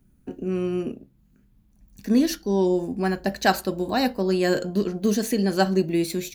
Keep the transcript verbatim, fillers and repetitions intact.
книжку, в мене так часто буває, коли я дуже сильно заглиблююсь у